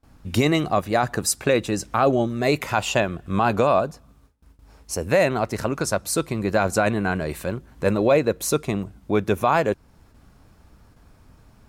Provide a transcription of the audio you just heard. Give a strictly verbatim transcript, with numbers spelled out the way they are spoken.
beginning of Yaakov's pledge is, I will make Hashem my God. So then, then the way the psukim were divided